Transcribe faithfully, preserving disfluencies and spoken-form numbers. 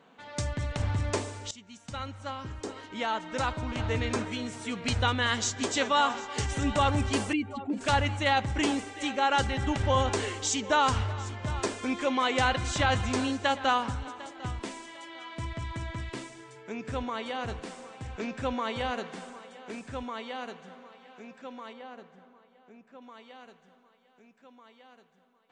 Și distanța e a dracului de neînvins, iubita mea, știi ceva? Sunt doar un chibrit cu care ți-ai aprins țigara de după. Și da, încă mai ard și azi în mintea ta. Încă mai ard, încă mai ard, încă mai ard, încă mai ard, încă mai ard, încă mai ard.